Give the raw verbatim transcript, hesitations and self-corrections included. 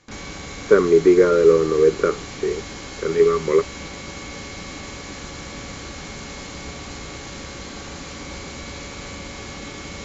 Tan mítica de los noventa, sí, Candy Man mola.